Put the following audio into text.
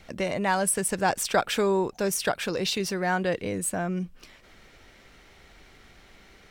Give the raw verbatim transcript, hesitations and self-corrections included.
the analysis of that structural, those structural issues around it is um,